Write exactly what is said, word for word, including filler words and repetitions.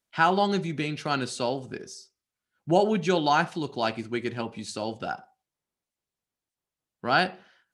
How long have you been trying to solve this? What would your life look like if we could help you solve that? Right?